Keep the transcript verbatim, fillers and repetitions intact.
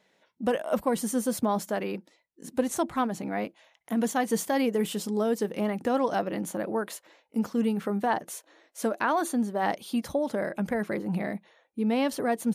But of course, this is a small study, but it's still promising, right? And besides the study, there's just loads of anecdotal evidence that it works, including from vets. So Allison's vet, he told her, I'm paraphrasing here, you may have read some